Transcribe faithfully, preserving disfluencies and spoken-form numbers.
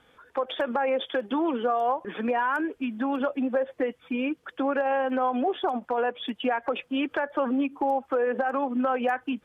Potrzeba jeszcze dużo zmian i dużo inwestycji, które no, muszą polepszyć jakość i pracowników zarówno jak i